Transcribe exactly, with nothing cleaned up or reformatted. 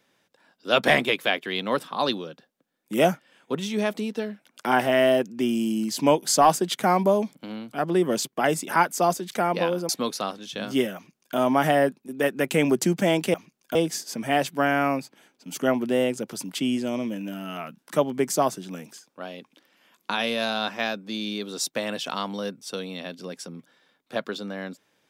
The Pancake Factory in North Hollywood. Yeah. What did you have to eat there? I had the smoked sausage combo, mm-hmm. I believe, or spicy hot sausage combo. Yeah, smoked sausage, yeah. Yeah. Um, I had, that, that came with two pancakes, some hash browns, some scrambled eggs. I put some cheese on them, and uh, a couple big sausage links. Right. I uh, had the, it was a Spanish omelet, so you know, it had like some peppers in there. And